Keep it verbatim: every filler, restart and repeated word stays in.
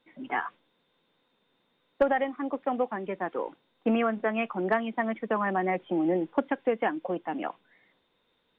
있습니다. 또 다른 한국 정보 관계자도 김 위원장의 건강 이상을 추정할 만한 징후는 포착되지 않고 있다며